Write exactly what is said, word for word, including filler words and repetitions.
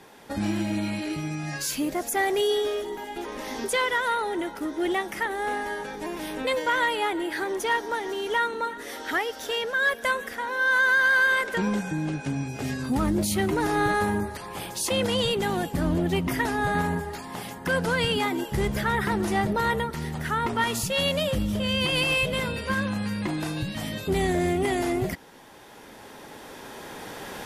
Shirap sani jarau nu kubulangkha nang bayani hamjak mani langma hai khema tongkha wan shama shimino torkha kuboyani kuthar hamjak mano khabai shini khenamba nang